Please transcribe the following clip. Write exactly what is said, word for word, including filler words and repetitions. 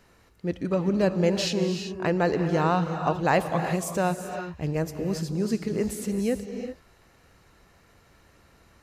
mit über hundert Menschen einmal im Jahr, auch Live-Orchester, ein ganz großes Musical inszeniert.